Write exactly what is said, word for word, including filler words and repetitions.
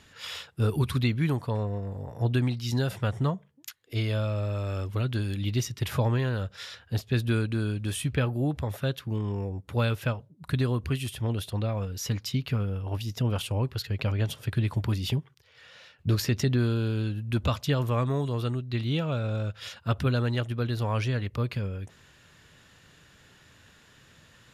euh, au tout début, donc en, en deux mille dix-neuf maintenant. Et euh, voilà, de, l'idée c'était de former un, un espèce de, de, de super groupe en fait où on pourrait faire que des reprises justement de standards celtiques euh, revisitées en version rock, parce qu'avec Arrogance on fait que des compositions. Donc c'était de, de partir vraiment dans un autre délire, euh, un peu à la manière du Bal des Enragés à l'époque. Euh,